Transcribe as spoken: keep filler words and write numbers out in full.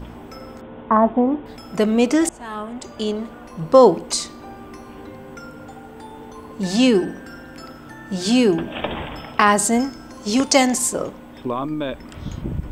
as in the middle sound in boat. U, U, as in utensil.